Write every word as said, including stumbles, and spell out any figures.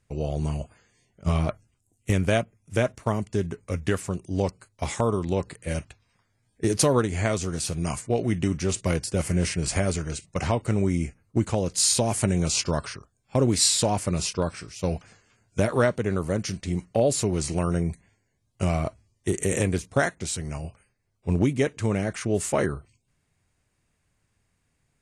wall now. Uh, and that that prompted a different look, a harder look at, it's already hazardous enough. What we do just by its definition is hazardous, but how can we, we call it softening a structure. How do we soften a structure? So that rapid intervention team also is learning uh, and is practicing now. When we get to an actual fire,